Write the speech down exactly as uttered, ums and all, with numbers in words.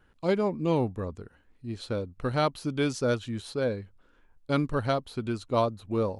"I don't know, brother," he said. "Perhaps it is as you say, and perhaps it is God's will.